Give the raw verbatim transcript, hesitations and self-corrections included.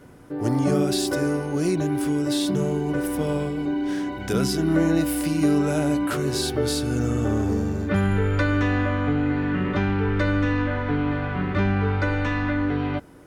When you're still waiting for the snow to fall, it doesn't really feel like Christmas at all.